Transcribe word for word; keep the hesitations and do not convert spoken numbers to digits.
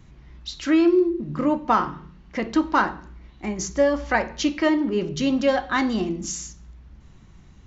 Stream Grouper, Ketupat and Stir Fried Chicken with Ginger Onions